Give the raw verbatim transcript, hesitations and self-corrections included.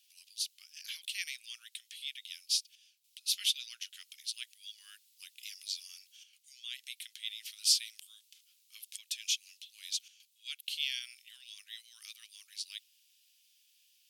levels. But how can a laundry compete against, especially larger companies like Walmart, like Amazon, who might be competing for the same group of potential employees? What can your laundry or other laundries like